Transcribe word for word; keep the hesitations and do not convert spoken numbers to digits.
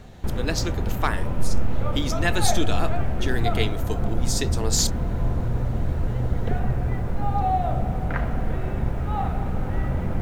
But let's look at the facts. He's never stood up during a game of football. He sits on a...